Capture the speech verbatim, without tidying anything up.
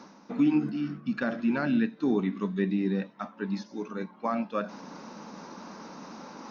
quindi i cardinali elettori provvedere a predisporre quanto a